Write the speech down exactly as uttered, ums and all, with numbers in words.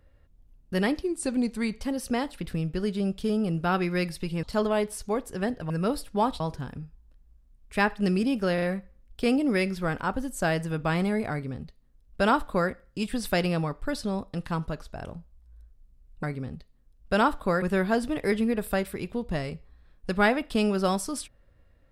The nineteen seventy-three tennis match between Billie Jean King and Bobby Riggs became a televised sports event of the most watched of all time. Trapped in the media glare, King and Riggs were on opposite sides of a binary argument, but off-court, each was fighting a more personal and complex battle. Argument. But off-court, with her husband urging her to fight for equal pay, the private King was also